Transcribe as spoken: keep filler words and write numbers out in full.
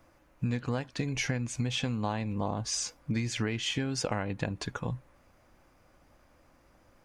Neglecting transmission line loss, these ratios are identical.